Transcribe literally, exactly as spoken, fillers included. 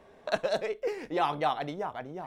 หยอกหยอกอันนี้หยอกอันนี้หยอก